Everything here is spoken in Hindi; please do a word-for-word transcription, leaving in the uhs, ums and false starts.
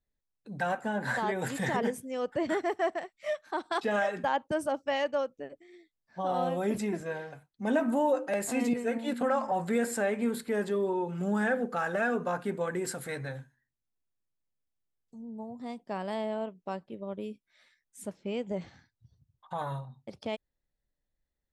दांत कहाँ काले दांत भी होते चालीस हैं? नहीं होते हाँ, चार। दांत तो सफेद होते हैं। हाँ और वही चीज है। मतलब वो ऐसी चीज अरे है कि थोड़ा ऑब्वियस सा है कि उसका जो मुंह है वो काला है और बाकी बॉडी सफेद है। मुंह है काला है और बाकी बॉडी सफेद है। हाँ। फिर क्या?